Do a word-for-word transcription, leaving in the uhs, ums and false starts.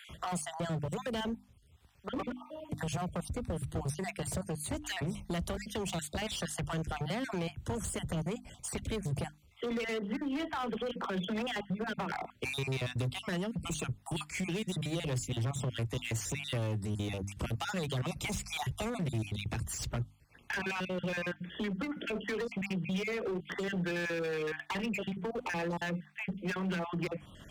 enseigné en bureau, madame. Je vais en profiter pour vous poser la question tout de suite. Oui. La tournée Crime Chasse-Pêche, c'est pas une première, mais pour cette année, c'est prévu quand? C'est le dix-huit avril prochain à dix-neuf heures. Et euh, de quelle manière on peut se procurer des billets là, si les gens sont intéressés euh, des, euh, des promoteurs également? Qu'est-ce qui attend les, les participants? Alors, euh, tu peux procurer des billets auprès de Annie Griffo à la Cité de la Haute-Gaspésie.